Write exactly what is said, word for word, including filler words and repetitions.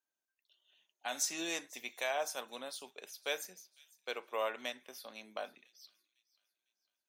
Han sido identificadas algunas subespecies, pero probablemente son inválidas.